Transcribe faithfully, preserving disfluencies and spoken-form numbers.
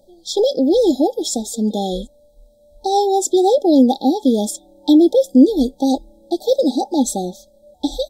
She might really hurt herself someday. I was belaboring the obvious, and we both knew it, but I couldn't help myself. Uh-huh.